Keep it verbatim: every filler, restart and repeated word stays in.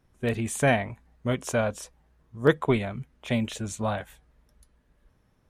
that he sang Mozart's "Requiem" changed his life.